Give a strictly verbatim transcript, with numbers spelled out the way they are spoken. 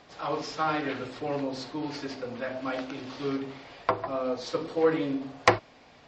outside of the formal school system that might include uh, supporting